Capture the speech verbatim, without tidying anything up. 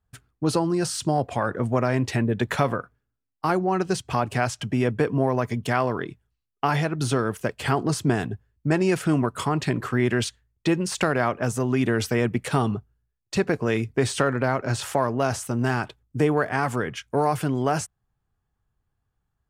was only a small part of what I intended to cover. I wanted this podcast to be a bit more like a gallery. I had observed that countless men, many of whom were content creators, didn't start out as the leaders they had become. Typically, they started out as far less than that. They were average, or often less